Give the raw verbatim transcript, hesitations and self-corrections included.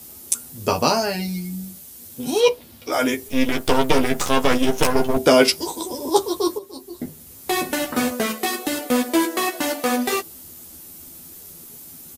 Bye bye. Allez, il est temps d'aller travailler, faire le montage.